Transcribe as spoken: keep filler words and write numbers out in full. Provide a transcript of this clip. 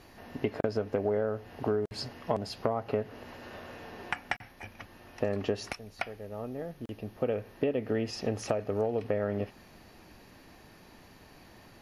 because of the wear grooves on the sprocket. Then just insert it on there. You can put a bit of grease inside the roller bearing if